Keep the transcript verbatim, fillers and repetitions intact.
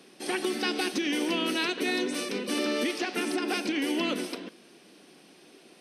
Perguntava, do you wanna dance? E te abraçava, do you want?